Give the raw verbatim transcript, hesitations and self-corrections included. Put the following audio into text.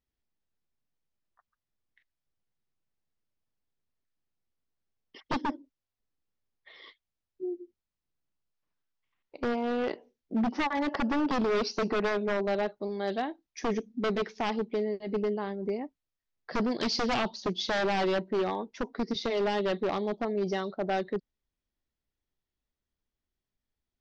Ee, Bir tane kadın geliyor işte görevli olarak bunlara. Çocuk bebek sahiplenilebilirler mi diye. Kadın aşırı absürt şeyler yapıyor. Çok kötü şeyler yapıyor. Anlatamayacağım kadar kötü.